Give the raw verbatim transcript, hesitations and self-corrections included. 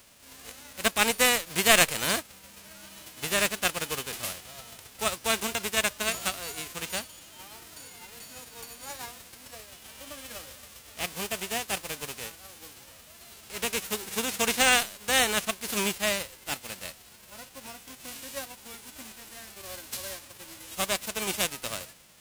এটা পানিতে ভিজায় রাখে না, ভিজায় রাখে তারপরে গরুকে খাওয়ায়। কয়েক ঘন্টা ভিজায় রাখতে হয় এই সরিষা? এক ঘন্টা ভিজায় তারপরে গরুকে। এটা কি শুধু সরিষা দেয় না সবকিছু মিশায় তারপরে দেয়? সব একসাথে মিশায় দিতে হয়।